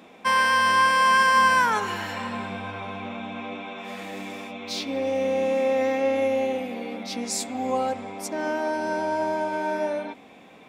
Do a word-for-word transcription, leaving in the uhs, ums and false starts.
Change is what time